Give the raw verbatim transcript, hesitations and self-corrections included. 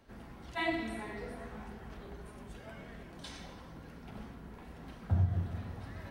Thank you, scientists.